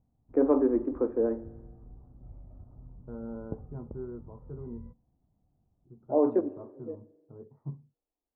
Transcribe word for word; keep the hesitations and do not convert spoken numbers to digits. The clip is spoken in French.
Quelles sont tes équipes préférées? Euh, je suis un peu Barcelone. Ah, ok.